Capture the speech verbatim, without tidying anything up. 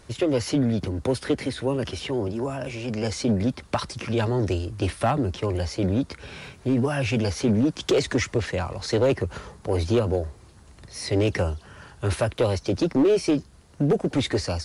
Question de la cellulite. On me pose très très souvent la question, on me dit voilà, j'ai de la cellulite, particulièrement des, des femmes qui ont de la cellulite. On dit voilà, j'ai de la cellulite, qu'est-ce que je peux faire? Alors c'est vrai que pour se dire bon, ce n'est qu'un un facteur esthétique, mais c'est beaucoup plus que ça.